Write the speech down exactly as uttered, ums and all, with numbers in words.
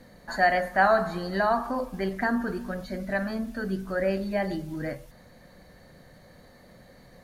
La traccia resta oggi in loco del campo di concentramento di Coreglia Ligure.